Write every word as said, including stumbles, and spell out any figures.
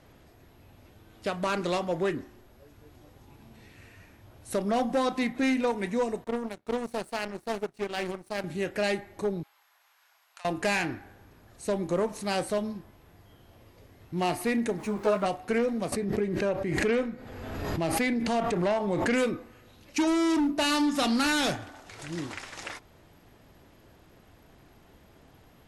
จับบ้านตลอดมาวิ่งสมน้องปอตีปีลงในยั่วลูกครูนักครูศาสนาศาสตร์วิทยาลัยฮอนซานเพียไกลคุมของการสมกรุบสนาสมมาซินคอมพิวเตอร์ดอกเครื่องมาซินปรินเตอร์ปีเครื่องมาซินทอดจำลองหัวเครื่องจูนตามสำนัก